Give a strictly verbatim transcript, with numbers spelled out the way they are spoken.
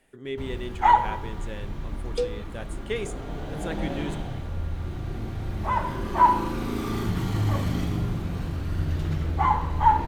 maybe an injury happens, and unfortunately, if that's the case, that's not good news.